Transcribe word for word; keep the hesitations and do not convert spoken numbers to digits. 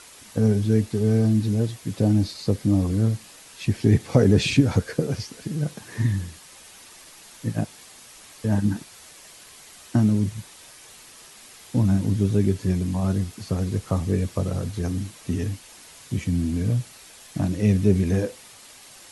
E, özellikle öğrenciler bir tanesi satın alıyor. Şifreyi paylaşıyor arkadaşlarıyla. Ya- Yani hani u- onu ucuza getirelim bari sadece kahveye para harcayalım diye düşünülüyor. Yani evde bile